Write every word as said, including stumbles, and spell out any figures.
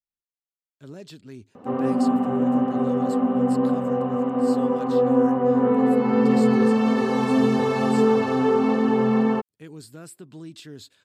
Allegedly, the banks of the river below us were once covered with so much yarn that from a distance it was thus the bleachers